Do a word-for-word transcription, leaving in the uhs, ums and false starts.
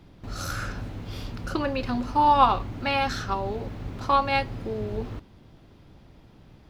คือมันมีทั้งพ่อแม่เขาพ่อแม่กู